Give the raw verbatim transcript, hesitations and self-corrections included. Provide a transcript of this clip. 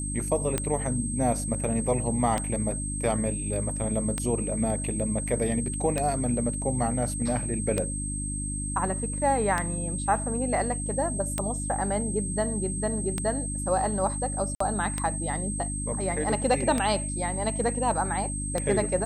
يفضل تروح عند ناس مثلا يظلهم معك لما تعمل مثلا لما تزور الأماكن لما كذا، يعني بتكون آمن لما تكون مع ناس من أهل البلد. على فكرة يعني مش عارفة مين اللي قالك كده، بس مصر أمان جدا جدا جدا، سواء لوحدك أو سواء معاك حد. يعني أنت طب يعني أنا حلو كده كده كثير. معاك، يعني أنا كده كده هبقى معاك، ده كده حلو. كده.